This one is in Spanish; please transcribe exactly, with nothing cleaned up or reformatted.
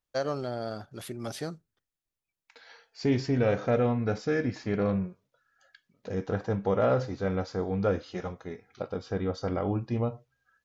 ¿Pararon la, la filmación? Sí, sí, la dejaron de hacer, hicieron eh, tres temporadas y ya en la segunda dijeron que la tercera iba a ser la última.